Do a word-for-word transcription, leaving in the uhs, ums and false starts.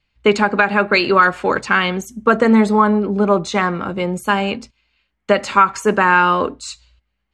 They talk about how great you are four times, but then there's one little gem of insight that talks about